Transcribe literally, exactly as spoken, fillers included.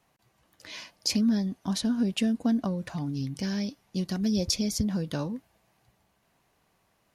請問我想去將軍澳唐賢街，要搭乜嘢車先去到